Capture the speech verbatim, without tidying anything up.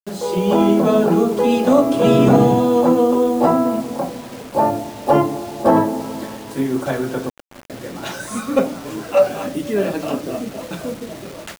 私はドキドキよという替え歌となってます。いきなり始まった。